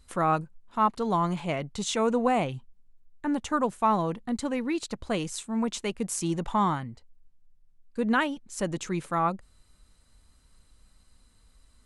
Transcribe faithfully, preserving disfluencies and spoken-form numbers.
Frog hopped along ahead to show the way, and the turtle followed until they reached a place from which they could see the pond. "Good night," said the tree frog.